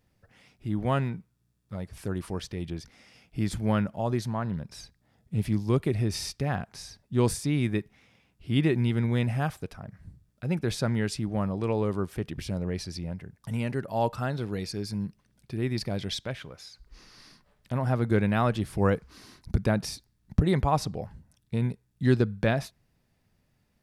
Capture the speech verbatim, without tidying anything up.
He won like thirty-four stages. He's won all these monuments. And if you look at his stats, you'll see that he didn't even win half the time. I think there's some years he won a little over fifty percent of the races he entered. And he entered all kinds of races, and today these guys are specialists. I don't have a good analogy for it, but that's pretty impossible. And you're the best